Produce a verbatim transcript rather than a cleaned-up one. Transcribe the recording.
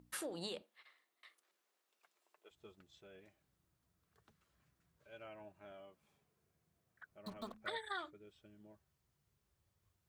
副业。This doesn't say, and I don't have, I don't have the package for this anymore.